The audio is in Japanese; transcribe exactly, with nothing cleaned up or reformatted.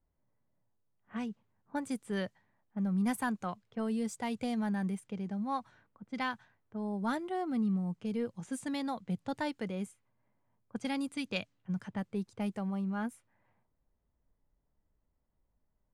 はい、本日あの皆さんと共有したいテーマなんですけれども、こちらとワンルームにも置けるおすすめのベッドタイプです。こちらについてあの語っていきたいと思います。